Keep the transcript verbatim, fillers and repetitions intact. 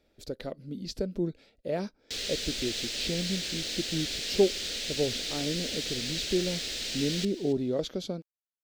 efter kampen i Istanbul, er, at det bliver til Champions League debut til to af vores egne akademispillere, nemlig Odi Oskarsson